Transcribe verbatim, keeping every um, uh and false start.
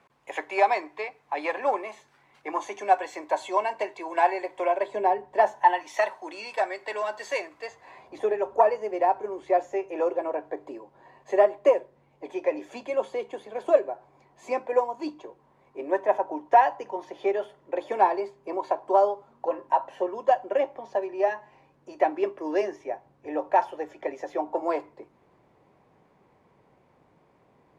Efectivamente, ayer lunes hemos hecho una presentación ante el Tribunal Electoral Regional tras analizar jurídicamente los antecedentes y sobre los cuales deberá pronunciarse el órgano respectivo. Será el T E R el que califique los hechos y resuelva. Siempre lo hemos dicho, en nuestra facultad de consejeros regionales hemos actuado con absoluta responsabilidad y también prudencia en los casos de fiscalización como este.